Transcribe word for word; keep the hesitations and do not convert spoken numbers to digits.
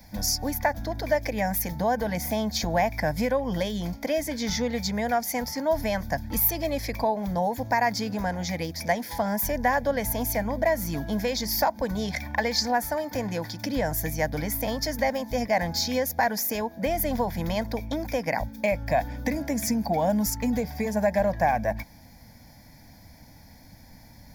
O Estatuto da Criança e do Adolescente, o ECA, virou lei em treze de julho de mil novecentos e noventa e significou um novo paradigma nos direitos da infância e da adolescência no Brasil. Em vez de só punir, a legislação entendeu que crianças e adolescentes devem ter garantias para o seu desenvolvimento integral. ECA, trinta e cinco anos em defesa da garotada.